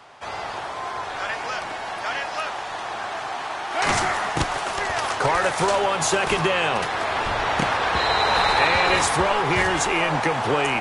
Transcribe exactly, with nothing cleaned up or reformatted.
Carr to throw on second down. And his throw here is incomplete.